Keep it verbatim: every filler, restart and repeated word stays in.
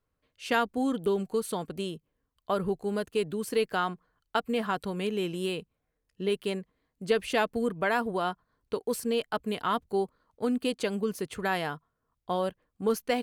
شاپور دوم کو سونپ دی اور حکومت کے دوسرے کام اپنے ہاتھوں میں لے لیے لیکن جب شاپور بڑا ہوا تو اس نے اپنے آپ کو ان کے چنگل سے چھڑایا اور مستحکم